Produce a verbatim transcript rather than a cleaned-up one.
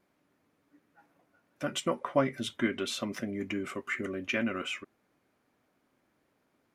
That's not quite as good as something you do for purely generous reasons.